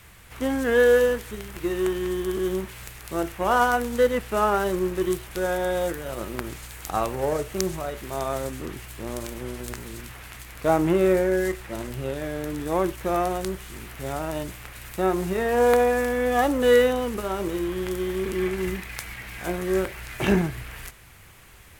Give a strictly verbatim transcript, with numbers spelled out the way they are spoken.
Generous is good. What fun did he find but his parents are washing white marble stones. Come here, come here, George Constantine. Come here and kneel by me. And